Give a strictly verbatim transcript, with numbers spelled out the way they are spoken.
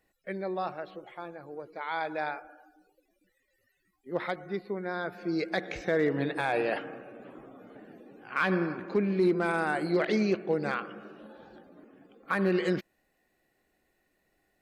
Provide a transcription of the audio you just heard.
إن الله سبحانه وتعالى يحدثنا في أكثر من آية عن كل ما يعيقنا عن الانفاق